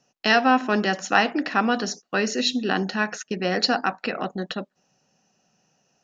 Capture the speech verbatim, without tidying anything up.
Er war von der zweiten Kammer des Preußischen Landtags gewählter Abgeordneter.